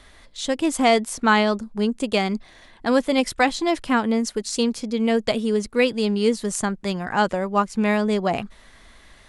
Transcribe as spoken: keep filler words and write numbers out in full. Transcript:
shook his head, smiled, winked again, and with an expression of countenance which seemed to denote that he was greatly amused with something or other, walked merrily away.